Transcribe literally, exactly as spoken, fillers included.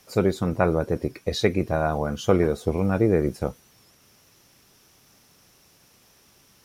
Hartz horizontal batetik esekita dagoen solido zurrunari deritzo.